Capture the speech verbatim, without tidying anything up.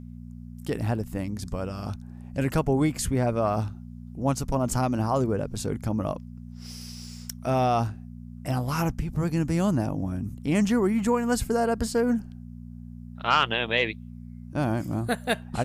getting ahead of things, but uh, in a couple weeks we have a Once Upon a Time in Hollywood episode coming up. Uh, and a lot of people are going to be on that one. Andrew, are you joining us for that episode? I don't know, maybe. All right, well. I